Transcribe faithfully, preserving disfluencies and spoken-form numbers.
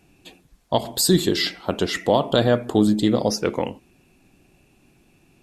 Auch psychisch hatte Sport daher positive Auswirkungen.